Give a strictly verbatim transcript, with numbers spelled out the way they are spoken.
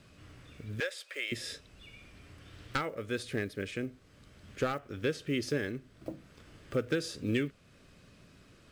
this piece out of this transmission, drop this piece in, put this new